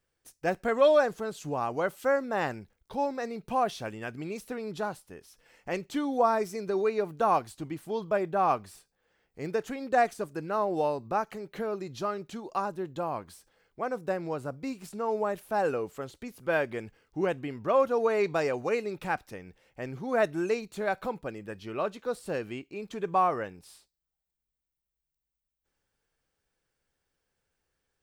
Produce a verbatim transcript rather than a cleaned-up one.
That Perrault and Francois were fair men, calm and impartial in administering justice, and too wise in the way of dogs to be fooled by dogs. In the twin decks of the Narwhal, Buck and Curly joined two other dogs. One of them was a big snow-white fellow from Spitzbergen who had been brought away by a whaling captain and who had later accompanied the geological survey into the Barents.